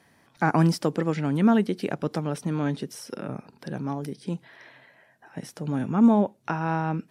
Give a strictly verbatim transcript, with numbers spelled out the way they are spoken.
A oni s tou prvou ženou nemali deti a potom vlastne môj otec teda mal deti aj s tou mojou mamou. A